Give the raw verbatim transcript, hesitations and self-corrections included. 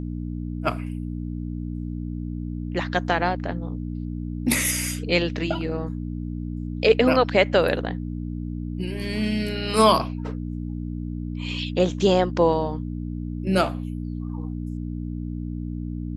No. Las cataratas, ¿no? El río. Es es un No. objeto, ¿verdad? Mm, No. El tiempo. No.